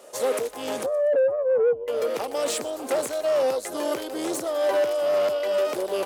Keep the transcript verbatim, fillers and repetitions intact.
همش منتظره از دوری بیزاره دل